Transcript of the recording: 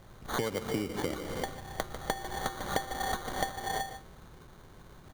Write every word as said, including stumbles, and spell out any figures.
for the future.